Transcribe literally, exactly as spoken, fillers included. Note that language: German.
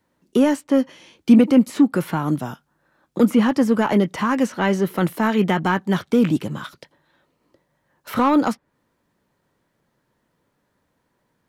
Erste, die mit dem Zug gefahren war. Und sie hatte sogar eine Tagesreise von Faridabad nach Delhi gemacht. Frauen aus